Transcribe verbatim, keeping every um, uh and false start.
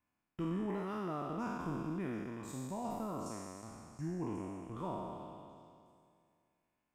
Då gjorde alla de här komponenterna som var för sig, gjorde de bra.